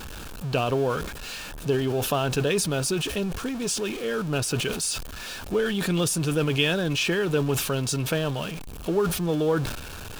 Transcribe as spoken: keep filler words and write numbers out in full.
dot org. There you will find today's message and previously aired messages, where you can listen to them again and share them with friends and family. A word from the Lord